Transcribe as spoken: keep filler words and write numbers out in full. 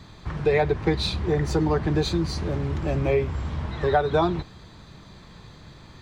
They had to pitch in similar conditions, and, and they, they got it done.